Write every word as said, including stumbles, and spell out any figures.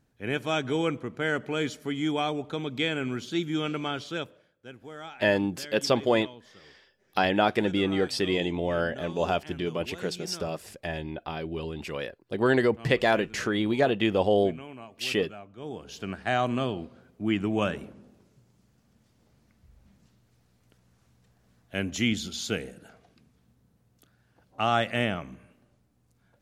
And if I go and prepare a place for you, I will come again and receive you unto myself. That where I and at some point, I am not going to be in New York City anymore, and we'll have to do a bunch of Christmas stuff, and I will enjoy it. Like, we're going to go pick out a tree. We got to do the whole shit. Thou goest, and how know we the way? And Jesus said, I am